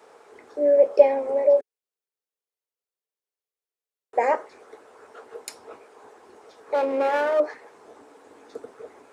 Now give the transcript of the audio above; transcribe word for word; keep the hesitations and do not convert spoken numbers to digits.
Move it down a little. That. And now